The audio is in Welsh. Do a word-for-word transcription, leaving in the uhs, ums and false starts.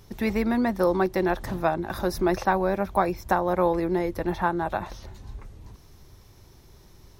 Dwi ddim yn meddwl mai dyna'r cyfan, achos mae llawer o'r gwaith dal ar ôl i'w wneud yn y rhan arall.